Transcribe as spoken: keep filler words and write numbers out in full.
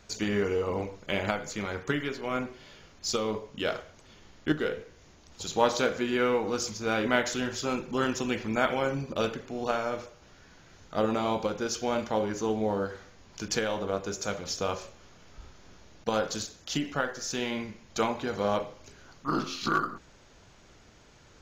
video and haven't seen my previous one, so yeah, you're good. Just watch that video, listen to that. You might actually learn something from that one. Other people have, I don't know, but this one probably is a little more detailed about this type of stuff. But just keep practicing, don't give up.